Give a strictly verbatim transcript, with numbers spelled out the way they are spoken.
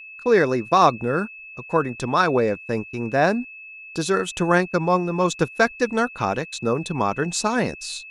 Clearly Wagner, according to my way of thinking then, deserves to rank among the most effective narcotics known to modern science.